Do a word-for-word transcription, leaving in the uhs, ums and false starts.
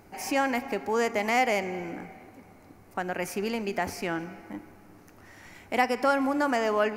Acciones que pude tener en, cuando recibí la invitación era que todo el mundo me devolviera